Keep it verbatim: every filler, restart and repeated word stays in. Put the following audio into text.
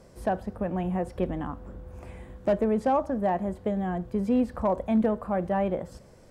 subsequently has given up. But the result of that has been a disease called endocarditis.